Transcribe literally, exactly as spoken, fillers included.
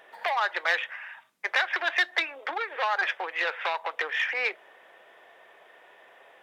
Pode, mas então se você tem duas horas por dia só com teus filhos,